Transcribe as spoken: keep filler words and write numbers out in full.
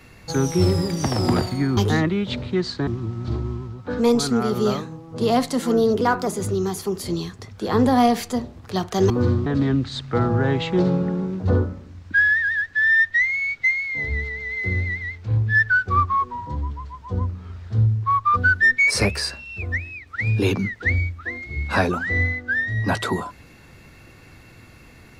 Menschen wie wir. Die Hälfte von ihnen glaubt, dass es niemals funktioniert. Die andere Hälfte glaubt an an inspiration. Sex, Leben, Heilung, Natur.